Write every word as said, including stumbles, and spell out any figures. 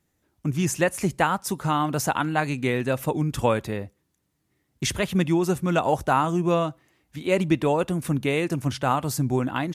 und wie es letztlich dazu kam, dass er Anlagegelder veruntreute. Ich spreche mit Josef Müller auch darüber, wie er die Bedeutung von Geld und von Statussymbolen einschätzt